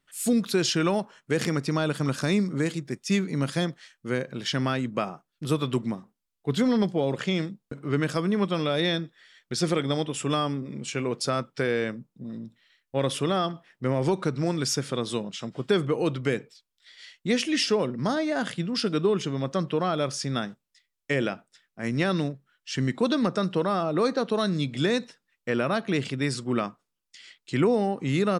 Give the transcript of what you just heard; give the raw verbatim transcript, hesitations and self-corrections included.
הפונקציה שלו, ואיך היא מתאימה אליכם לחיים, ואיך היא תציב עמכם, ולשם מה היא באה. זאת הדוגמה. כותבים לנו פה האורחים, ומכוונים אותנו לעיין, בספר הקדמות הסולם, של הוצאת אה, אור הסולם, במבוא קדמון לספר הזוהר, שם כותב בעוד בית. יש לשאול, מה היה החידוש הגדול שבמתן תורה על הר סיני? אלא, העניין הוא, שמקודם מתן תורה, לא הייתה תורה נגלית, אלא רק ליחידי סגולה. כי לא העירה